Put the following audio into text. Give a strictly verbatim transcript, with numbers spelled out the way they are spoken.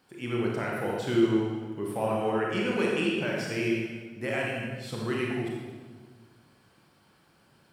even with Titanfall two, with Fallen Order, even with Apex, they they adding some really cool